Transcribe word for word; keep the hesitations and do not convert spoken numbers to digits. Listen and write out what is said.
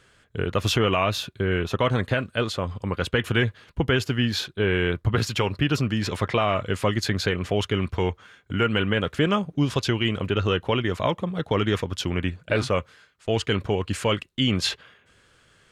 Øh, der forsøger Lars, øh, så godt han kan, altså, og med respekt for det, på bedste vis, øh, på bedste Jordan Peterson-vis, at forklare øh, Folketingssalen forskellen på løn mellem mænd og kvinder, ud fra teorien om det, der hedder equality of outcome og equality of opportunity. Ja. Altså forskellen på at give folk ens